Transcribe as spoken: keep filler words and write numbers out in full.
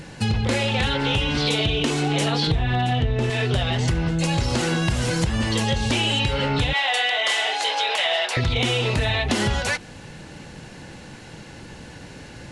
Break out these chains and I'll shatter glass just to see you again, since you never came back.